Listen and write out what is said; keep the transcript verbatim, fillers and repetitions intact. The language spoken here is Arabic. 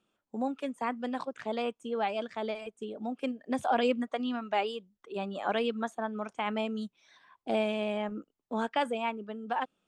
وممكن ساعات بناخد خالاتي وعيال خالاتي، ممكن ناس قرايبنا تاني من بعيد، يعني قرايب مثلا مرات عمامي. آم، وهكذا يعني بنبقى